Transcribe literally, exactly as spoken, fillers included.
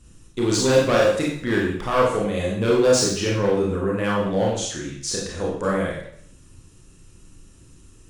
It was led by a thick-bearded, powerful man, no less a general than the renowned Longstreet, sent to help Bragg.